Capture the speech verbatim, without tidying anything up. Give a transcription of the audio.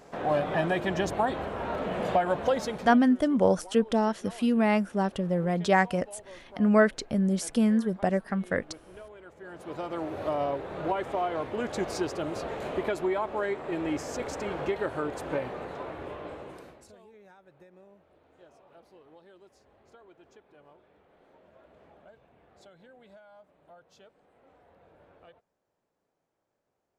and they can just break. By replacing Thumb and Thimble stripped off the few rags left of their red jackets and worked in their skins with better comfort. No interference with other uh, Wi-Fi or Bluetooth systems because we operate in the sixty gigahertz band. So here you have a demo? Yes, absolutely. Well, here, let's start with the chip demo. Right. So here we have our chip.